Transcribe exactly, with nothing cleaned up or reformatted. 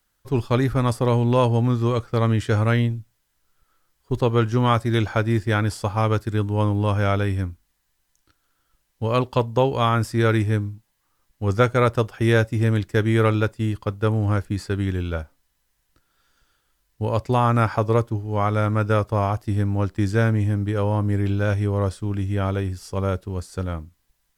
الخليفة نصره الله ومنذ أكثر من شهرين خطب الجمعة للحديث عن الصحابة رضوان الله عليهم، وألقى الضوء عن سيرهم وذكر تضحياتهم الكبيرة التي قدموها في سبيل الله، وأطلعنا حضرته على مدى طاعتهم والتزامهم بأوامر الله ورسوله عليه الصلاة والسلام.